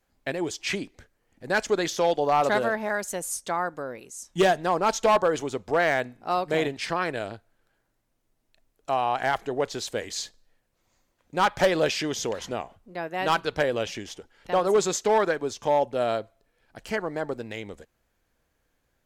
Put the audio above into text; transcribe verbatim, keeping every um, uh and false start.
and it was cheap. And that's where they sold a lot Trevor of the... Trevor Harris says Starburys. Yeah, no, not Starburys was a brand okay. made in China uh, after, what's his face? Not Payless Shoe Source, no. No, that... Not the Payless Shoe Store. No, was... there was a store that was called, uh, I can't remember the name of it.